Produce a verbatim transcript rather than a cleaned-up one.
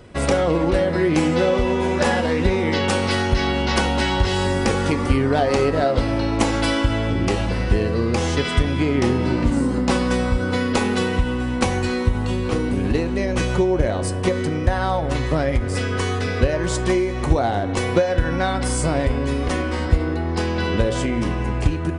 So every road out of here will kick you right out if the devil shifting gears. Lived in the courthouse, kept an eye on things. Better stay quiet, better not sing unless you